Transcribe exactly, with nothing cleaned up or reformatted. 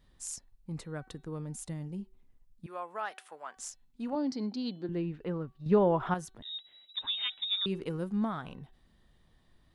interrupted the woman sternly. You are right for once. You won't indeed believe ill of your husband. You believe ill of mine.